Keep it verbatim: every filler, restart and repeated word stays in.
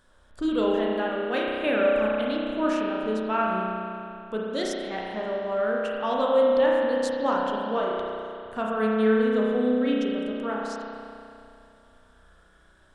Pluto had not a white hair upon any portion of his body, but this cat had a large, although indefinite splotch of white, covering nearly the whole region of the breast.